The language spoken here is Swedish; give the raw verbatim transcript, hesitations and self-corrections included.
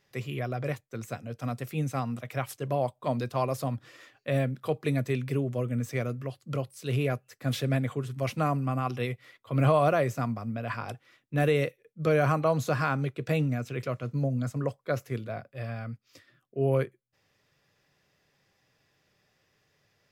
hela berättelsen, utan att det finns andra krafter bakom. Det talas om eh, kopplingar till grov organiserad brott, brottslighet, kanske människor vars namn man aldrig kommer att höra i samband med det här. När det börjar handla om så här mycket pengar så är det klart att många som lockas till det. Eh, och